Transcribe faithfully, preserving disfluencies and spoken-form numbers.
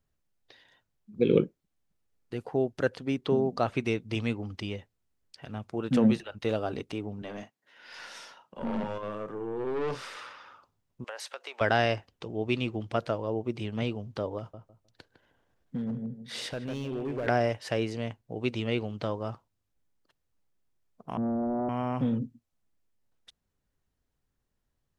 बिल्कुल। देखो पृथ्वी तो हम्म। काफी देर धीमी घूमती है है ना, पूरे हम्म। चौबीस घंटे लगा लेती है घूमने में। हम्म। और उफ, बृहस्पति बड़ा है तो वो भी नहीं घूम पाता होगा, वो भी धीमा ही घूमता होगा। हम्म। शनि वो भी बड़ा है साइज में, वो भी धीमा ही घूमता होगा। आ, हम्म।